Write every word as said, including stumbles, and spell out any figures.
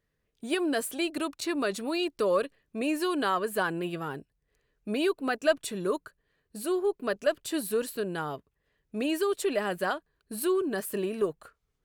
یِم نسلی گروپ چھِ مجموعی طور میزو ناوٕ زاننہٕ یِوان۔ میٖیُک مطلب چھُ لوٗکھ، زوُ ہُک مطلب چھُ زُر سُنٛد ناو۔ میزو چھُ لہذا زُو نسلی لوٗکھ۔